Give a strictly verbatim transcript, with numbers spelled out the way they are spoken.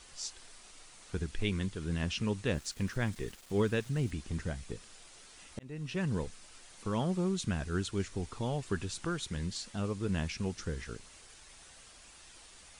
for the payment of the national debts contracted or that may be contracted, and in general for all those matters which will call for disbursements out of the national treasury.